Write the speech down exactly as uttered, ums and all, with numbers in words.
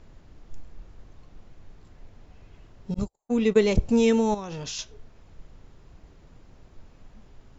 ну хули блять не можешь